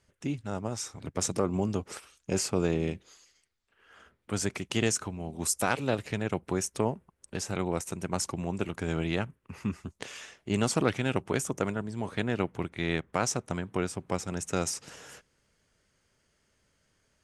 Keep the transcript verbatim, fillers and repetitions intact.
Sí, nada más, le pasa a todo el mundo. Eso de, pues de que quieres como gustarle al género opuesto es algo bastante más común de lo que debería. Y no solo al género opuesto, también al mismo género, porque pasa, también por eso pasan estas